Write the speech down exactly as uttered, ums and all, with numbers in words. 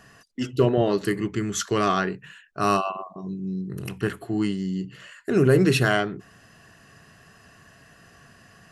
Fitto molto i gruppi muscolari, uhm, per cui e nulla invece